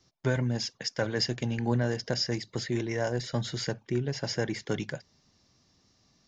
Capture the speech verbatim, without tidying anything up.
Vermes establece que ninguna de estas seis posibilidades son susceptibles a ser históricas.